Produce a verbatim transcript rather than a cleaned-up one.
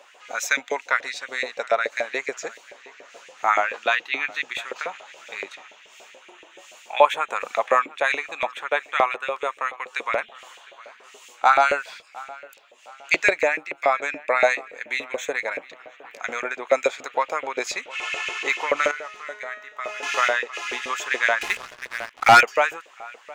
Sample কাঠ হিসেবে এটা তারা এখানে রেখেছে। আর লাইটিং এর যে বিষয়টা এই যে অসাধারণ, আপনারা চাইলে কিন্তু নকশাটা একটু আলাদাভাবে আপনারা করতে পারেন। আর এটার গ্যারান্টি পাবেন প্রায় বিশ বছরের গ্যারান্টি। আমি অলরেডি দোকানদার সাথে কথা বলেছি, এই কর্নারে আপনারা গ্যারান্টি পাবেন প্রায় বিশ বছরের গ্যারান্টি। আর প্রাইস